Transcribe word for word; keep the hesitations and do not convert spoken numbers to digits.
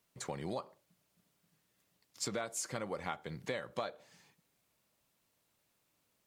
twenty-one. So that's kind of what happened there. But